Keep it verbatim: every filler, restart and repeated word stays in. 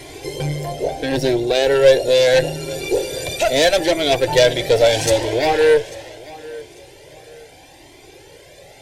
There's a ladder right there. And I'm jumping off again because I enjoy the water.